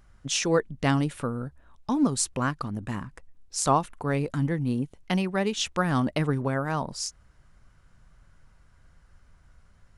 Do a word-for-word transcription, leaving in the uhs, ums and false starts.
Short, downy fur, almost black on the back, soft gray underneath, and a reddish brown everywhere else.